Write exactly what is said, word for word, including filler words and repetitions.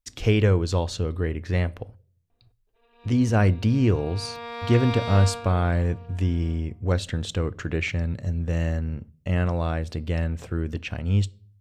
Cato is also a great example. These ideals given to us by the Western Stoic tradition and then analyzed again through the Chinese